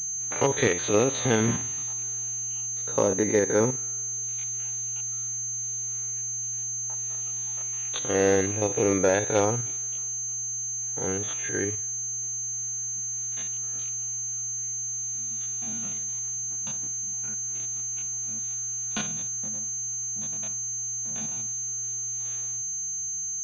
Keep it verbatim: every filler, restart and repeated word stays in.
Okay, so that's him. Call it the gecko. And I'll put him back on on his tree.